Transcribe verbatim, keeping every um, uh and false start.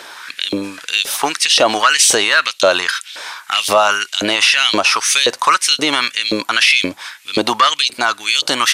פונקציה שאמורה לסייע בתהליך, אבל הנאשם, השופט, כל הצדדים הם, הם אנשים, ומדובר בהתנהגויות אנושיות